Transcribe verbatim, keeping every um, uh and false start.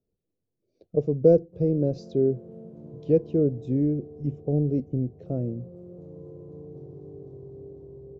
Of a bad paymaster, get your due if only in kind.